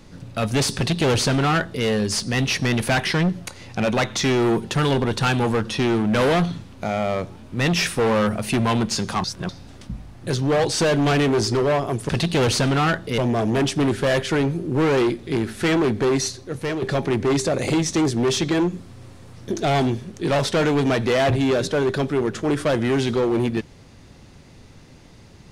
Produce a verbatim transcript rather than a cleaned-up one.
of this particular seminar is Mensch Manufacturing, and I'd like to turn a little bit of time over to Noah uh, Mensch for a few moments in comments. No. As Walt said, my name is Noah. I'm from a particular seminar from uh, Mensch Manufacturing. We're a, a family-based, or family company based out of Hastings, Michigan. Um, it all started with my dad. He uh, started the company over twenty-five years ago when he did